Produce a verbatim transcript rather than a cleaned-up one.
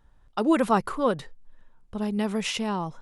I would if I could, but I never shall.